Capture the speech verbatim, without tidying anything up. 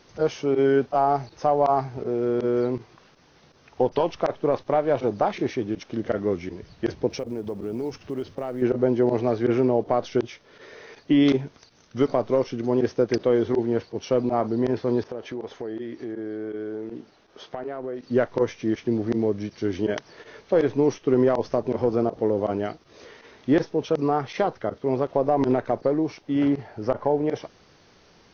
też ta cała otoczka, która sprawia, że da się siedzieć kilka godzin. Jest potrzebny dobry nóż, który sprawi, że będzie można zwierzynę opatrzyć i wypatroszyć, bo niestety to jest również potrzebne, aby mięso nie straciło swojej yy, wspaniałej jakości, jeśli mówimy o dziczyźnie. To jest nóż, którym ja ostatnio chodzę na polowania. Jest potrzebna siatka, którą zakładamy na kapelusz i za kołnierz,